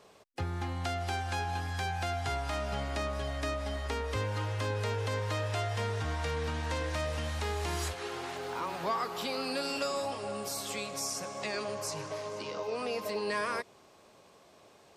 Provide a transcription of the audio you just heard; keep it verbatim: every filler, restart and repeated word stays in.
Walking alone, the streets are empty. The only thing I